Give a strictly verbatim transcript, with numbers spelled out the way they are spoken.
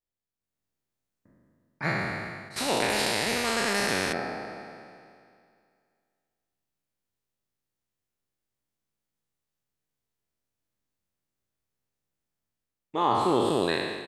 まあ、そうそうね。